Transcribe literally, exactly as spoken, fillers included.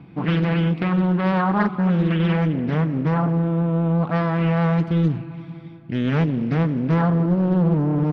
إليك مبارك ليدبروا آياته ليدبروا